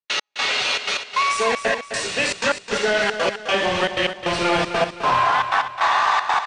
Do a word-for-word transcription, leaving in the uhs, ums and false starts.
So, this is going to